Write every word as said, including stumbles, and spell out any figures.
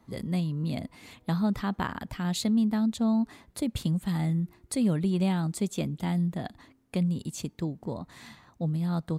的那一面，然后他把他生命当中最平凡、最有力量、最简单的跟你一起度过。我们要多